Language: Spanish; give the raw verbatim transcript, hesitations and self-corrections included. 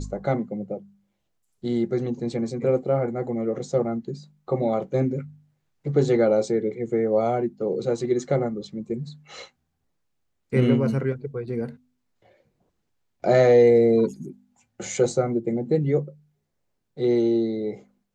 esta Cami como tal. Y pues mi intención es entrar a trabajar en alguno de los restaurantes como bartender y pues llegar a ser el jefe de bar y todo, o sea, seguir escalando, ¿sí me entiendes? ¿Qué es lo más Mm, arriba que puedes llegar? eh, hasta donde tengo entendido, eh,